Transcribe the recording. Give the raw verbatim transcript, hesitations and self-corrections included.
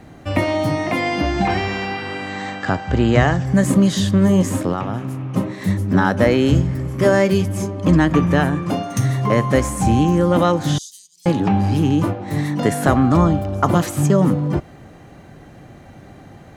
Как приятно смешны слова, надо их говорить иногда. Это сила волшебной любви, ты со мной обо всем